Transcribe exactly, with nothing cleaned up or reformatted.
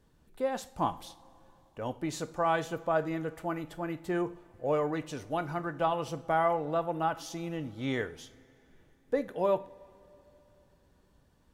Gas pumps. Don't be surprised if by the end of twenty twenty-two, oil reaches one hundred dollars a barrel, a level not seen in years. Big oil